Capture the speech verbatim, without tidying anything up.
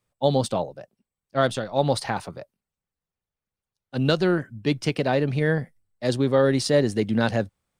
almost all of it. Or I'm sorry, almost half of it. Another big ticket item here, as we've already said, is they do not have